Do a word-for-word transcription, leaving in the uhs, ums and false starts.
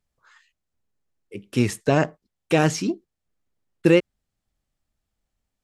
que está casi